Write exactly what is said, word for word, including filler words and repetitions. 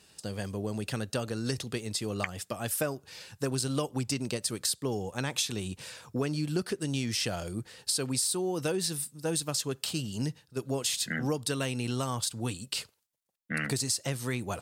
November when we kind of dug a little bit into your life, but I felt there was a lot we didn't get to explore. And actually, when you look at the new show, so we saw those of those of us who are keen that watched mm. Rob Delaney last week, because mm. it's every, well,